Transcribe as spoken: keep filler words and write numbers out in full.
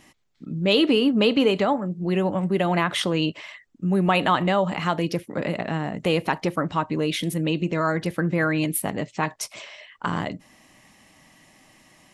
maybe, maybe they don't. We don't, we don't actually, we might not know how they differ, uh, they affect different populations. And maybe there are different variants that affect uh